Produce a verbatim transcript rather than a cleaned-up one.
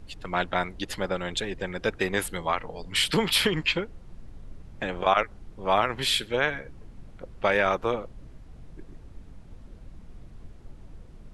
İhtimal ben gitmeden önce Edirne'de deniz mi var olmuştum çünkü. Yani var varmış ve bayağı da